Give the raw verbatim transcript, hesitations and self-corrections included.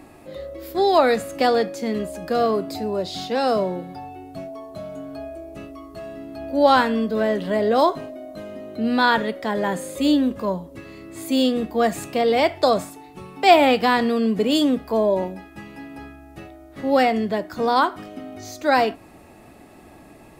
Four skeletons go to a show. Cuando el reloj marca las cinco, cinco esqueletos pegan un brinco. When the clock strikes